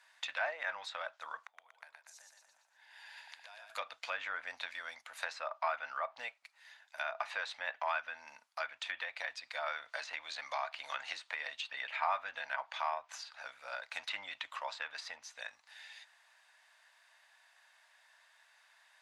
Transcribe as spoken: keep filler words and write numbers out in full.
Today, and also at The Report. Today I've got the pleasure of interviewing Professor Ivan Rupnik. Uh, I first met Ivan over two decades ago as he was embarking on his PhD at Harvard, and our paths have uh, continued to cross ever since then.